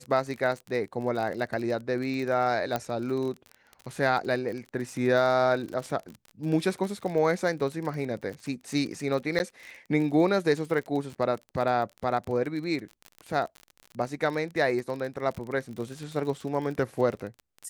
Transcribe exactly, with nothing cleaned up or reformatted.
básicas de como la, la calidad de vida, la salud, o sea, la electricidad, o sea, muchas cosas como esa. Entonces imagínate, si, si, si no tienes ninguno de esos recursos para, para, para poder vivir, o sea, básicamente ahí es donde entra la pobreza. Entonces eso es algo sumamente fuerte.